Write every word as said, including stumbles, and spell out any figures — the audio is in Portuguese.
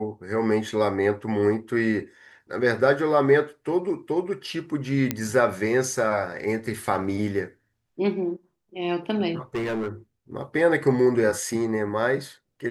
Eu realmente lamento muito e, na verdade, eu lamento todo, todo tipo de desavença entre família. Uhum. É, eu também. Uma pena. Uma pena que o mundo é assim, né? Mas